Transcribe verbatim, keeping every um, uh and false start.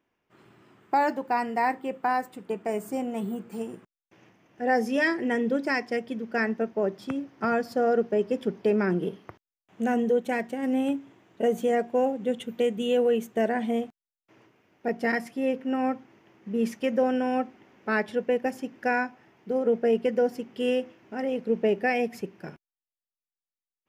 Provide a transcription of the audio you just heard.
पर दुकानदार के पास छुट्टे पैसे नहीं थे। रज़िया नंदू चाचा की दुकान पर पहुंची और सौ रुपये के छुट्टे मांगे। नंदू चाचा ने रज़िया को जो छुट्टे दिए वो इस तरह है: पचास की एक नोट, बीस के दो नोट, पाँच रुपये का सिक्का, दो रुपये के दो सिक्के और एक रुपये का एक सिक्का।